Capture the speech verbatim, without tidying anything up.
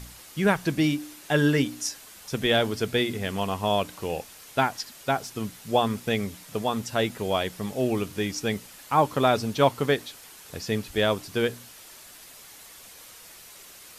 You have to be elite to be able to beat him on a hardcore. That's that's the one thing, the one takeaway from all of these things. Alcaraz and Djokovic, they seem to be able to do it.